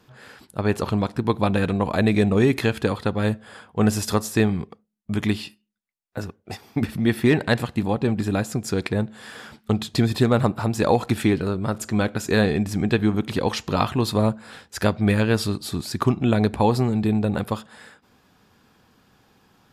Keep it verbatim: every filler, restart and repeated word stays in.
Aber jetzt auch in Magdeburg waren da ja dann noch einige neue Kräfte auch dabei und es ist trotzdem wirklich, also mir fehlen einfach die Worte, um diese Leistung zu erklären. Und Timothy Tillman haben, haben sie auch gefehlt. Also man hat es gemerkt, dass er in diesem Interview wirklich auch sprachlos war. Es gab mehrere so, so sekundenlange Pausen, in denen dann einfach